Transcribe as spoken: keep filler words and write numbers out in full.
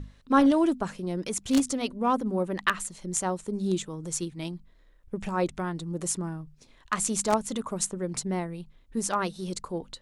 "My Lord of Buckingham is pleased to make rather more of an ass of himself than usual this evening," replied Brandon with a smile, as he started across the room to Mary, whose eye he had caught.